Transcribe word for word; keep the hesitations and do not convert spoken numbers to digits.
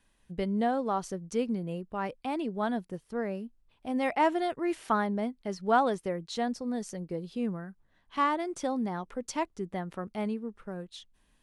been no loss of dignity by any one of the three, and their evident refinement, as well as their gentleness and good humor, had until now protected them from any reproach.